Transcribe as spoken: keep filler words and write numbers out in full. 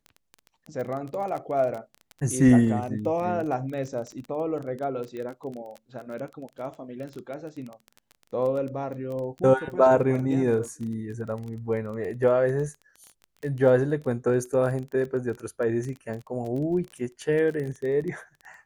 cerraban toda la cuadra y Sí, sacaban sí, todas sí. las mesas y todos los regalos y era como, o sea, no era como cada familia en su casa, sino todo el barrio Todo junto, el pues barrio unido, compartiendo. sí, eso era muy bueno. Mira, Yo a veces, yo a veces le cuento esto a gente pues, de otros países y quedan como, uy, qué chévere, en serio.